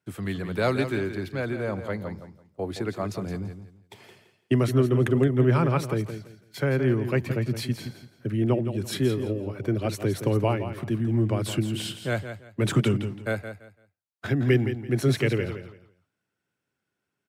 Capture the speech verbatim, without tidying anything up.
til familier, men det er jo lidt, det, det smager lidt af omkring, om, hvor vi sætter grænserne henne. Jamen, altså, når, når, når vi har en retsstat, så er det jo rigtig, rigtig tit, at vi er enormt irriteret over, at den retsstat står i vejen, fordi vi umiddelbart synes, ja. man skulle dømme. Ja. Men, men sådan skal det være.